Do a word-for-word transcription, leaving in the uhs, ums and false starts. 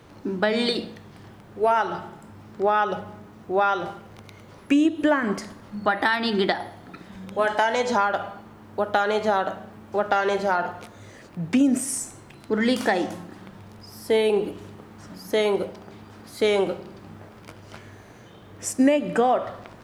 ಬಳ್ಳಿ wall wall wall ಪೀ plant ಬಟಾಣಿ ಗಿಡ ವಟಾಣೆ झाड़ ವಟಾಣೆ झाड़ ವಟಾಣೆ झाड़ ಬೀನ್ಸ್ ಹುರುಳಿಕಾಯಿ ಸೇಂಗ್ ಸೇಂಗ್ ಸೇಂಗ್ ಸ್ನೇಕ್ ಗಾಡ್